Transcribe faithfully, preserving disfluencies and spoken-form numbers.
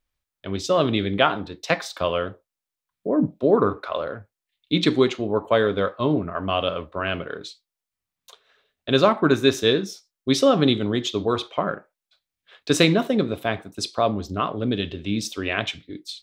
And we still haven't even gotten to text color or border color, each of which will require their own armada of parameters. And as awkward as this is, we still haven't even reached the worst part. To say nothing of the fact that this problem was not limited to these three attributes.